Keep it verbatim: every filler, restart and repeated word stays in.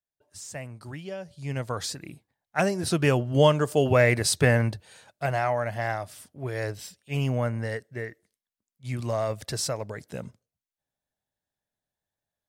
Sangria University. I think this would be a wonderful way to spend an hour and a half with anyone that, that you love to celebrate them.